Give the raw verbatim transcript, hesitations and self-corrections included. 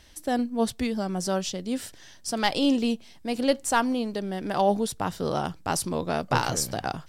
Vores by hedder Mazar Sharif, som er egentlig, man kan lidt sammenligne det med, med Aarhus, bare federe, bare smukkere, bare okay. større.